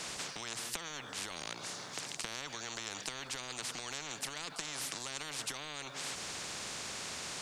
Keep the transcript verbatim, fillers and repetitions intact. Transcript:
with Third John. Okay, we're going to be in Third John this morning, and throughout these letters, John